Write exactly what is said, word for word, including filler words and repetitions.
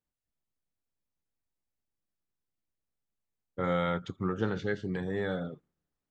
آه، التكنولوجيا أنا شايف إن هي